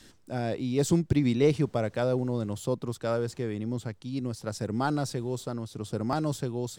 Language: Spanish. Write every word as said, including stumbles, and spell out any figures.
Uh, y es un privilegio para cada uno de nosotros cada vez que venimos aquí. Nuestras hermanas se gozan, nuestros hermanos se gozan.